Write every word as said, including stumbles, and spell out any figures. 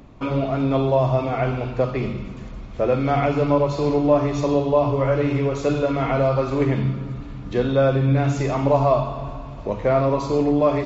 أن الله مع المتقين. فلما عزم رسول الله صلى الله عليه وسلم على غزوهم جلى للناس أمرها، وكان رسول الله